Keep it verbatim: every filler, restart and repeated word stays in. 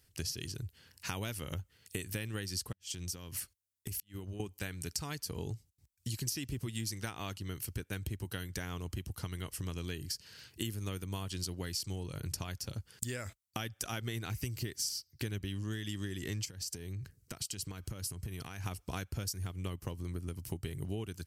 this season. However, it then raises questions of, if you award them the title, you can see people using that argument for then people going down or people coming up from other leagues, even though the margins are way smaller and tighter. Yeah. I, I mean, I think it's going to be really, really interesting. That's just my personal opinion. I have, I personally have no problem with Liverpool being awarded the,